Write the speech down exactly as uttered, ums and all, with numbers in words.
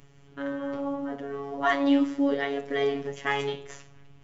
Uh, I don't know. What new food are you planning to try next?